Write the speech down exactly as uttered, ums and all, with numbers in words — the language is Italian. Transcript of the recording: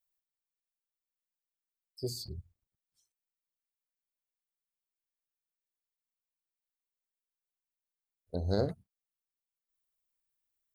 Sì, sì. Ah-ah.